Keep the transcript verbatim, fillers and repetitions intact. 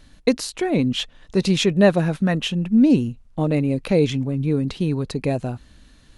It's strange that he should never have mentioned me on any occasion when you and he were together.